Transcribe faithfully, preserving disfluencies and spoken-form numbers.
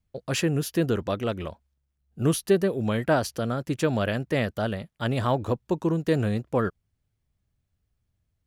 अशें नुस्तें धरपाक लागलों. नुस्तें तें उमळटा आसतना तिच्या म्हऱ्यांत तें येतालें आनी हांव घप्प करून ते न्हंयेंत पडलों.